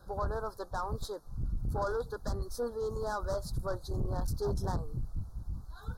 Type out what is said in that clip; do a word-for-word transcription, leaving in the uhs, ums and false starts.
border of the township follows the Pennsylvania-West Virginia state line.